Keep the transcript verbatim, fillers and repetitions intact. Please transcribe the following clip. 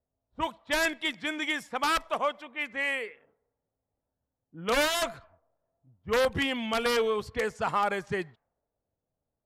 सुख चैन की जिंदगी समाप्त हो चुकी थी। लोग जो भी मले उसके सहारे से